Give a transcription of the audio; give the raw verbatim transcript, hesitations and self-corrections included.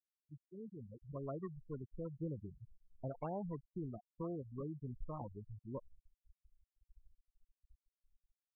He stayed in it, delighted before the fair Guinevere, and all had seen that soul of rage and pride in his look.